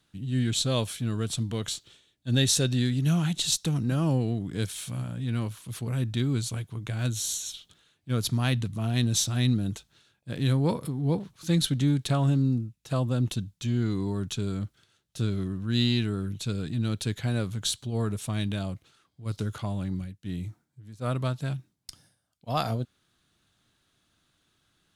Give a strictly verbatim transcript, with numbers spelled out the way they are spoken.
you yourself, you know, read some books, and they said to you, you know, I just don't know if, uh, you know, if, if what I do is like what God's, you know, it's my divine assignment. Uh, you know, what what things would you tell him, tell them to do, or to to read, or to, you know, to kind of explore to find out what their calling might be? Have you thought about that? Well, I would